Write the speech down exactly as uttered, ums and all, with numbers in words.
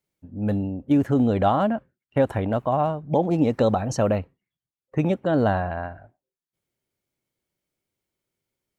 mình yêu thương người đó đó, theo thầy nó có bốn ý nghĩa cơ bản sau đây. Thứ nhất là